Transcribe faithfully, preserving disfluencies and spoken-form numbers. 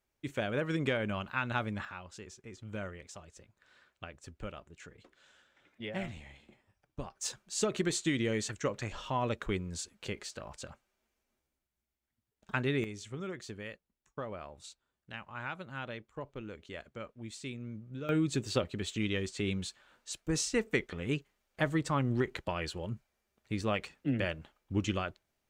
be fair, with everything going on and having the house, it's it's very exciting, like to put up the tree. Yeah. Anyway, but Succubus Studios have dropped a Harlequins Kickstarter, and it is, from the looks of it, Pro Elves. Now, I haven't had a proper look yet, but we've seen loads of the Succubus Studios teams. Specifically, every time Rick buys one, he's like, mm. Ben, would you like